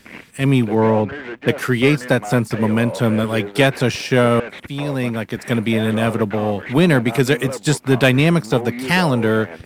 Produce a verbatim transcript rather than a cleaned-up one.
Emmy world that creates that sense of momentum that like gets a show feeling like it's going to be an inevitable winner because it's just the dynamics of the calendar